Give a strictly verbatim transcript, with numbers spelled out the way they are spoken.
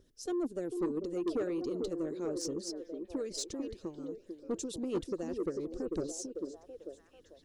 Some of their food they carried into their houses through a street hall, which was made for that very purpose.